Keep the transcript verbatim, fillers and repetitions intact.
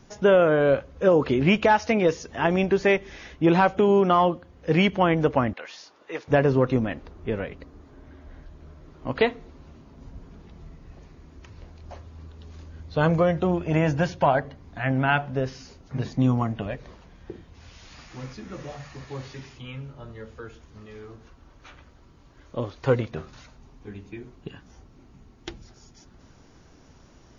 the okay recasting. Yes, I mean to say you'll have to now repoint the pointers if that is what you meant. You're right. Okay. So I'm going to erase this part and map this this new one to it. What's in the box before sixteen on your first new? Oh, thirty-two. thirty-two? Yeah.